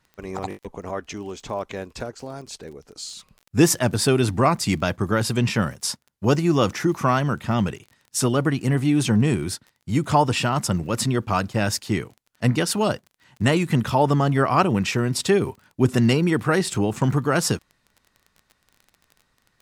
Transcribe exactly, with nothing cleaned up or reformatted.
On the Aucoin Hart Jewelers Talk and Text line. Stay with us. This episode is brought to you by Progressive Insurance. Whether you love true crime or comedy, celebrity interviews or news, you call the shots on what's in your podcast queue. And guess what? Now you can call them on your auto insurance too with the Name Your Price tool from Progressive.